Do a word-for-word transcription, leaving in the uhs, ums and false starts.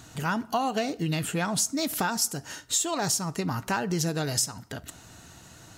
Graham aurait une influence néfaste sur la santé mentale des adolescentes.